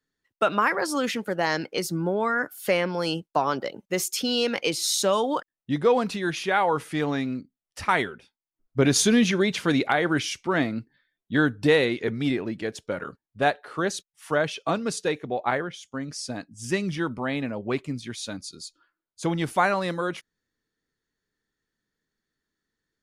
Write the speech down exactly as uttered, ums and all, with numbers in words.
But my resolution for them is more family bonding. This team is so... You go into your shower feeling tired, but as soon as you reach for the Irish Spring, your day immediately gets better. That crisp, fresh, unmistakable Irish Spring scent zings your brain and awakens your senses. So when you finally emerge